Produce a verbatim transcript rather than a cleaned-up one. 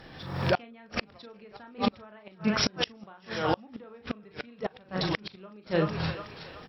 Kenyans Kipchoge, Sammy Kitwara and Dickson Chumba moved away from the field after thirty-two kilometers.